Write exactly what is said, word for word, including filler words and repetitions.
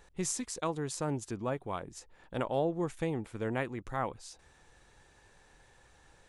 His six elder sons did likewise, and all were famed for their knightly prowess.